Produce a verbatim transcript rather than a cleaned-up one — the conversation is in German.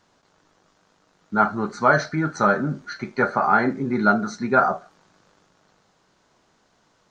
Nach nur zwei Spielzeiten stieg der Verein in die Landesliga ab.